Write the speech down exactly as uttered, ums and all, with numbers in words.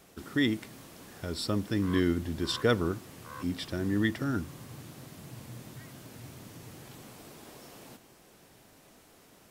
The creek has something new to discover each time you return.